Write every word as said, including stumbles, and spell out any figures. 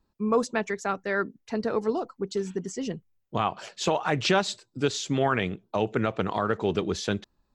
most metrics out there tend to overlook, which is the decision. Wow. So I just this morning opened up an article that was sent